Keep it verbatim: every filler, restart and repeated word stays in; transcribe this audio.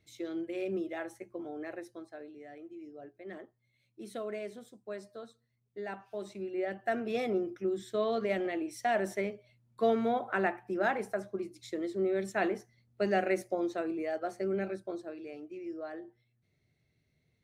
de mirarse como una responsabilidad individual penal, y sobre esos supuestos la posibilidad también incluso de analizarse cómo al activar estas jurisdicciones universales, pues la responsabilidad va a ser una responsabilidad individual